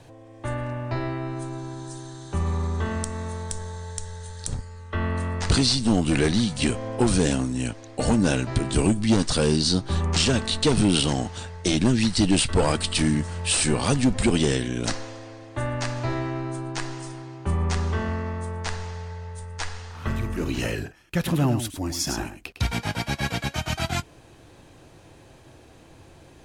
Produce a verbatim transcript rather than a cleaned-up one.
Président de la Ligue Auvergne-Rhône-Alpes de rugby à treize, Jacques Cavezan est l'invité de Sport Actu sur Radio Pluriel. Radio Pluriel, quatre-vingt-onze point cinq.